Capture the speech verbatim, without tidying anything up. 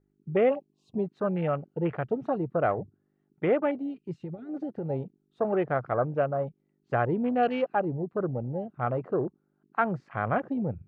बे Smithsonian रैखाथुमसालिफोराव बेबायदि इसेबां जोथोनै संरैखा खालामजानाय जारिमिनारि आरिमुफोर मोननो हानायखौ आं सानाखैमोन।